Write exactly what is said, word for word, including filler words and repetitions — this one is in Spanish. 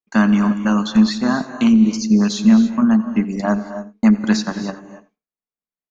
Simultáneo la docencia e investigación con la actividad empresarial.